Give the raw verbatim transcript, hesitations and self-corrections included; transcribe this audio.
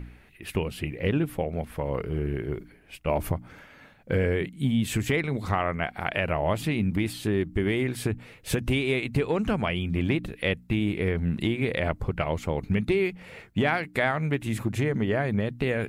stort set alle former for øh, stoffer. Øh, I Socialdemokraterne er der også en vis øh, bevægelse, så det, det undrer mig egentlig lidt, at det øh, ikke er på dagsordenen. Men det, jeg gerne vil diskutere med jer i nat, det er,